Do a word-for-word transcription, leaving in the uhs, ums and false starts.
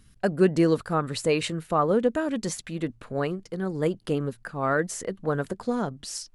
A good deal of conversation followed about a disputed point in a late game of cards at one of the clubs.